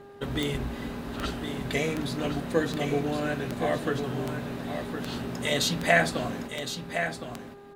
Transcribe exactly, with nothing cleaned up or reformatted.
being games number first number one and our first number one and our first and she passed on it and she passed on it.